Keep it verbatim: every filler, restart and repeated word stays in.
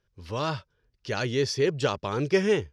واہ! کیا یہ سیب جاپان کے ہیں؟